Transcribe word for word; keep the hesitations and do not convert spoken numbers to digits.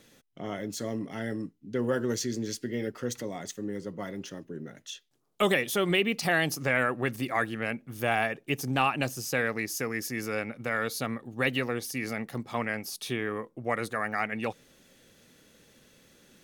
Uh, and so I'm, I am the regular season just beginning to crystallize for me as a Biden-Trump rematch. Okay, so maybe Terrence there with the argument that it's not necessarily silly season. There are some regular season components to what is going on, and you'll